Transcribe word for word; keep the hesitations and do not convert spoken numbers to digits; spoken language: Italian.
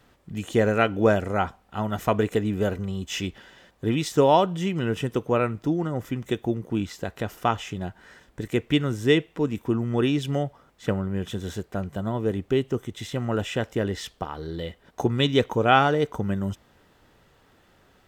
dichiarerà guerra a una fabbrica di vernici. Rivisto oggi, millenovecentoquarantuno, è un film che conquista, che affascina, perché è pieno zeppo di quell'umorismo, siamo nel millenovecentosettantanove, ripeto, che ci siamo lasciati alle spalle. Commedia corale come non